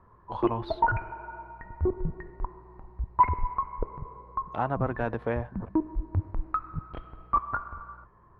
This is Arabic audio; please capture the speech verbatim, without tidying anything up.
وخلاص. انا برجع دفاع.